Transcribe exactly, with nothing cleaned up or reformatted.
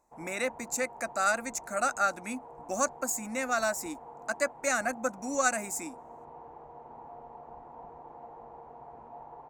ਮੇਰੇ ਪਿੱਛੇ ਕਤਾਰ ਵਿੱਚ ਖੜਾ ਆਦਮੀ ਬਹੁਤ ਪਸੀਨੇ ਵਾਲਾ ਸੀ ਅਤੇ ਭਿਆਨਕ ਬਦਬੂ ਆ ਰਹੀ ਸੀ।